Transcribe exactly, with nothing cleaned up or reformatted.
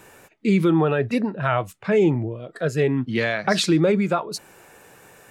even when I didn't have paying work, as in, yes. actually, maybe that was